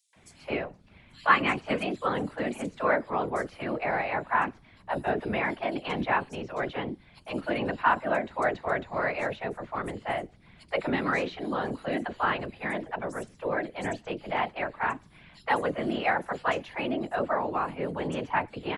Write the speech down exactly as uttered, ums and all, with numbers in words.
two. Flying activities will include historic World War Two era aircraft of both American and Japanese origin, including the popular Tora Tora Tora airshow performances. The commemoration will include the flying appearance of a restored Interstate Cadet aircraft that was in the air for flight training over Oahu when the attack began.